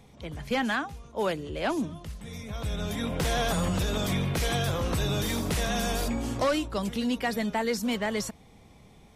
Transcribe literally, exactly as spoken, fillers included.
el Laciana o el León. Hoy, con Clínicas Dentales Meda, les